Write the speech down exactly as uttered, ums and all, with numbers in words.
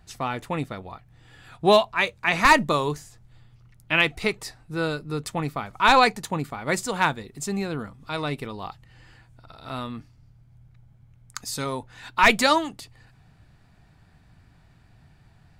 It's five, twenty-five watt. Well, I, I had both, and I picked the, the twenty-five. I like the twenty-five. I still have it. It's in the other room. I like it a lot. Um, so I don't...